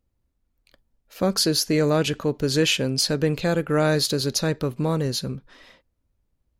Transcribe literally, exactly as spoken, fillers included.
Fox's theological positions have been categorized as a type of monism.